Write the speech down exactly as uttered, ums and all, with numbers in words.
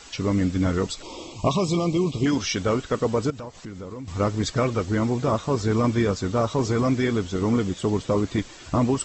ჩება მიმდინარეობს. ახალ ზელანდიურ დღიურში დავით კაკაბაძე დავთქვირდა, რომ რაგბის გარდა გვიამბობდა ახალ ზელანდიაზე და ახალ ზელანდიელებზე, რომლებიც როგორც დავითი ამბობს